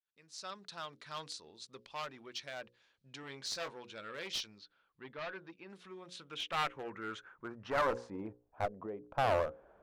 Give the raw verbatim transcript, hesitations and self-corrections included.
In some town councils, the party which had, during several generations, regarded the influence of the stadtholders with jealousy had great power.